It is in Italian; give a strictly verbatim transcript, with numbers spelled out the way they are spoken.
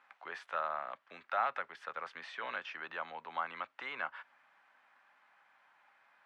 questa puntata, questa trasmissione. Ci vediamo domani mattina.